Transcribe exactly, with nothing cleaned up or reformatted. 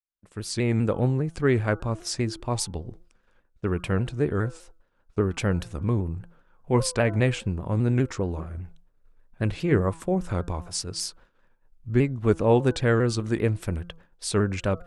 foreseen the only three hypotheses possible: the return to the Earth, the return to the Moon, or stagnation on the neutral line. And here a fourth hypothesis, big with all the terrors of the infinite, surged up